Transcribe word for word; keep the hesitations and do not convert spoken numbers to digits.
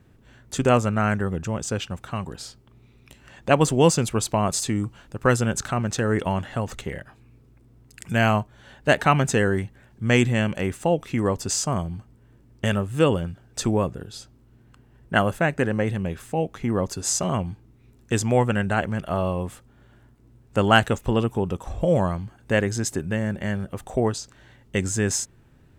two thousand nine during a joint session of Congress. That was Wilson's response to the president's commentary on health care. Now, that commentary made him a folk hero to some and a villain to others. Now, the fact that it made him a folk hero to some is more of an indictment of the lack of political decorum that existed then and, of course, exists